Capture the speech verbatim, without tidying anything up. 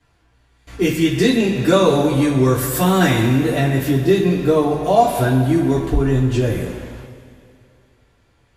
If you didn't go, you were fined, and if you didn't go often, you were put in jail.